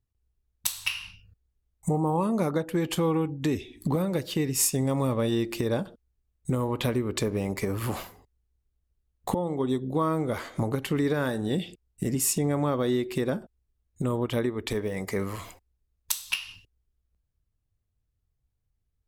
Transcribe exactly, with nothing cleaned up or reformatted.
Mu mawanga agatwetoolodde ggwanga ki erisingamu abayeekera n'obutali butebenkevu? Congo ly'eggwanga mu gatuliraanye erisingamu abayeekera n'obutali butebenkevu.